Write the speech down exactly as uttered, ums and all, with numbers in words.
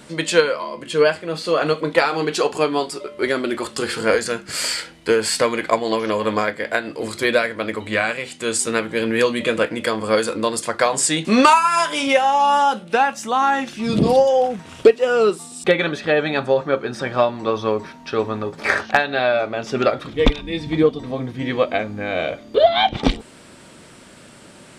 Een beetje, oh, een beetje werken ofzo. En ook mijn kamer een beetje opruimen, want we gaan binnenkort terug verhuizen. Dus dat moet ik allemaal nog in orde maken. En over twee dagen ben ik ook jarig. Dus dan heb ik weer een heel weekend dat ik niet kan verhuizen. En dan is het vakantie. Maar ja, that's life, you know, bitches. Kijk in de beschrijving en volg me op Instagram. Dat zou ik chill vinden. En uh, mensen, bedankt voor het kijken naar deze video. Tot de volgende video. En uh...